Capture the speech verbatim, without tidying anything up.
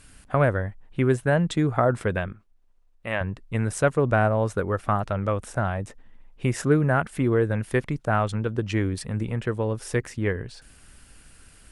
However, he was then too hard for them, and, in the several battles that were fought on both sides, he slew not fewer than fifty thousand of the Jews in the interval of six years.